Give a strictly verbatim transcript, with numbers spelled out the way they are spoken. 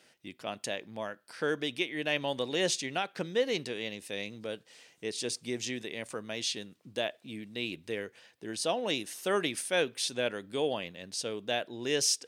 You contact Mark Kirby, get your name on the list. You're not committing to anything, but it just gives you the information that you need. There, there's only thirty folks that are going, and so that list